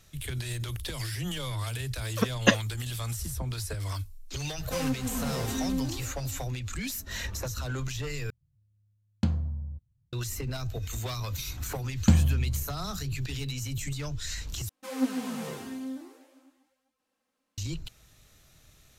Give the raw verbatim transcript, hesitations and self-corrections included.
que des docteurs juniors allaient arriver en deux mille vingt-six en Deux-Sèvres. Nous manquons de médecins en France, donc il faut en former plus. Ça sera l'objet au Sénat pour pouvoir former plus de médecins, récupérer des étudiants qui sont